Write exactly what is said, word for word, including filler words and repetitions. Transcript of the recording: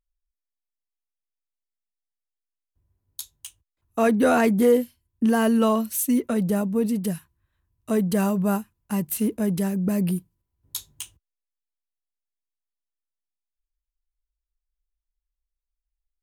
Ọjọ́ Ajé la lọ sí ọjà Bódìjà, ọjà Ọba àti ọjà Gbági.